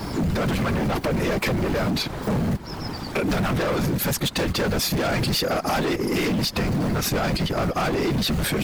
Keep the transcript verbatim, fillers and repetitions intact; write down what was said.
dadurch meine Nachbarn näher kennengelernt. Dann haben wir festgestellt, ja, dass wir eigentlich alle ähnlich denken und dass wir eigentlich alle ähnliche Befürchtungen